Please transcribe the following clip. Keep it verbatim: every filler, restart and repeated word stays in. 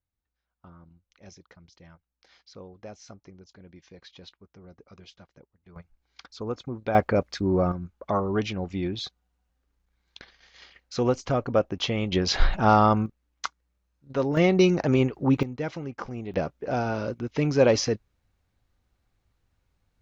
um, as it comes down. So that's something that's going to be fixed just with the other stuff that we're doing. So let's move back up to um, our original views. So let's talk about the changes. Um, the landing, I mean, we can definitely clean it up. Uh, the things that I said